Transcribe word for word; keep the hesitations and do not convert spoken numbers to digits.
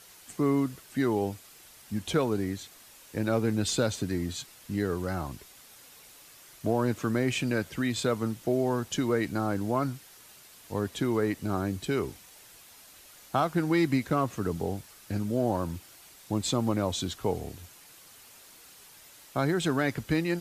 food, fuel, utilities, and other necessities year-round. More information at three seven four, two eight nine one or two eight nine two. How can we be comfortable and warm when someone else is cold? Uh, here's a rank opinion